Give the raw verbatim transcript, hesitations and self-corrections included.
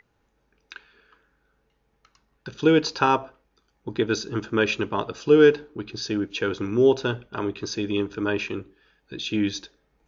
The Fluids tab will give us information about the fluid. We can see we've chosen water, and we can see the information that's used